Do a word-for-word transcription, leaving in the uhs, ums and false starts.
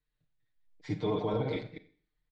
Si todo cuadra, que